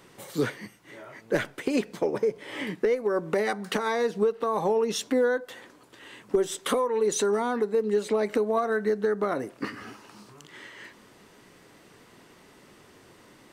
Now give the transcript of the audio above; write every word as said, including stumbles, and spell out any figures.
The, the people, they, they were baptized with the Holy Spirit, which totally surrounded them just like the water did their body.